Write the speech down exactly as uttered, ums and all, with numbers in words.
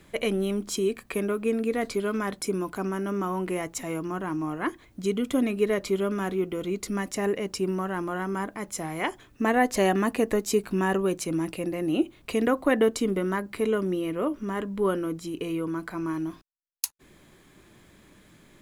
e nyim chik kendo gin gi ratiro mar timo kamano maonge achayo moro amora. Ji duto nigi ratiro mar yudo rit machal e tim moro amora mar achaya, mar achaya maketho chik mar weche makende ni, kendo kwedo timbe mag kelo miero mar buono ji e yo ma kamano.